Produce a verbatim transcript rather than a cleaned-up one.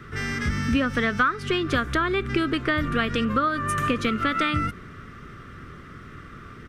We offer a vast range of toilet, cubicle, writing boards, kitchen fittings,